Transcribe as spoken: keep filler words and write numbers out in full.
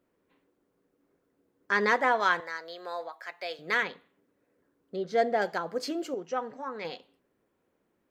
あなたは何も分かっていない。你真的搞不清楚状况诶。